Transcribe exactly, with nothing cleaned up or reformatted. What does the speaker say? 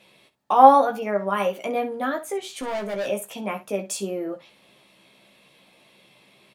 all of your life. And I'm not so sure that it is connected to